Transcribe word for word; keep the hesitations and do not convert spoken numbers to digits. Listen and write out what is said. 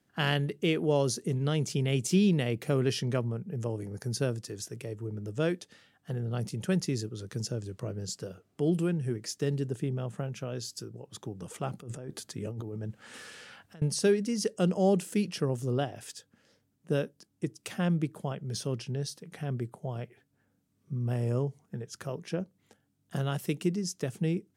And it was in nineteen eighteen a coalition government involving the Conservatives that gave women the vote. And in the nineteen twenties, it was a Conservative Prime Minister, Baldwin, who extended the female franchise to what was called the flapper vote to younger women. And so it is an odd feature of the left that it can be quite misogynist, it can be quite male in its culture. And I think it is definitely